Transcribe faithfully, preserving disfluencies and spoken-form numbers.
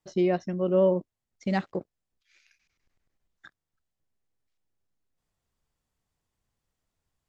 así haciéndolo sin asco.